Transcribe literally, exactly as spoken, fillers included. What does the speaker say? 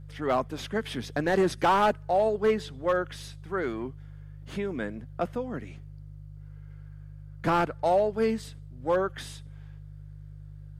throughout the Scriptures, and that is God always works through human authority. God always works